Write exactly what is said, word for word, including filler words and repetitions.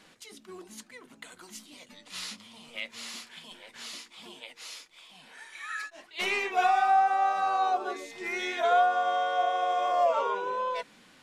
Just blowing the scream of goggles yet. Evil mosquito!